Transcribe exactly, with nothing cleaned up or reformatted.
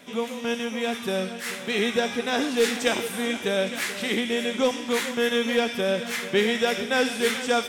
قم من بيته بيدك نزل شفيته شيل القم قم من بيته بيدك نزل شفيته